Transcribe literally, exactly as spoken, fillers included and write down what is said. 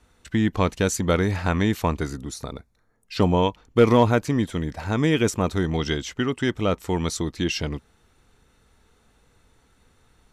پی پادکستی برای همه فانتزی دوستانه. شما به راحتی میتونید همه قسمت‌های موج اچ پی رو توی پلتفرم صوتی شنود